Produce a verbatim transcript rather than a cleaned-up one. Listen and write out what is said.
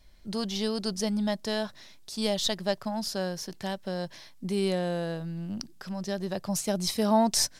d'autres géos, d'autres animateurs qui à chaque vacances euh, se tapent euh, des euh, comment dire des vacancières différentes